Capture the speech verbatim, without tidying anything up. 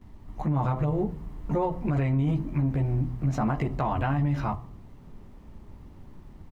คุณหมอครับแล้วโรคมะเร็งนี้มันเป็นมันสามารถติดต่อได้ไหมครับ